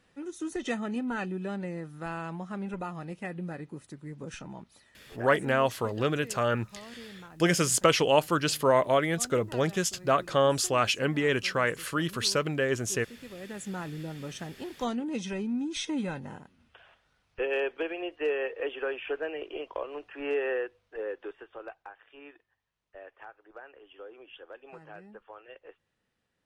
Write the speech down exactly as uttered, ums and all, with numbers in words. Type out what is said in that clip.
امروز روز جهانی معلولانه و ما همین رو بهانه کردیم برای گفتگوی با شما. Right now for a limited time, Blinkist has a special offer just for our audience. Go to blinkist.com slash NBA to try it free for seven days and save. باید از معلولان باشن. این قانون اجرایی میشه یا نه؟ ببینید اجرایی شدن این قانون توی دو سه سال اخیر تقریبا اجرایی میشه، ولی متاسفانه